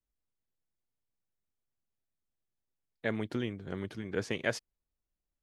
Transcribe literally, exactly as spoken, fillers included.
É muito lindo, é muito lindo. Assim, assim,